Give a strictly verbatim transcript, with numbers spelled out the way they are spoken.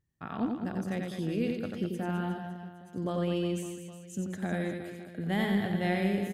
Wow, that was very cute. Got pizza, lollies, some Coke, then a very